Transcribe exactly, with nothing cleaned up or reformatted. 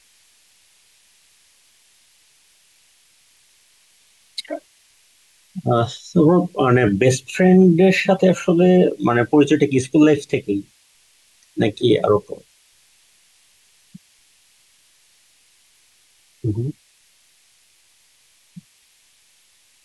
আহ, তোমার মানে বেস্ট ফ্রেন্ডের সাথে আসলে মানে পরিচয়টা কি স্কুল লাইফ থেকেই নাকি আরো পর? হুম।